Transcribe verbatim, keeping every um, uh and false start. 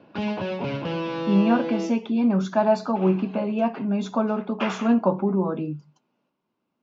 Inork ez zekien euskarazko Wikipediak noizko lortuko zuen kopuru hori.